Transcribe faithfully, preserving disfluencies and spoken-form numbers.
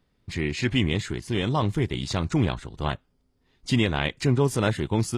只是避免水资源浪费的一项重要手段。近年来，郑州自来水公司